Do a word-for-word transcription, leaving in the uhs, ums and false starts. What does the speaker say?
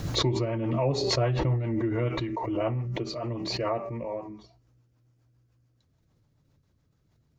Zu seinen Auszeichnungen gehört die Collane des Annunziatenordens.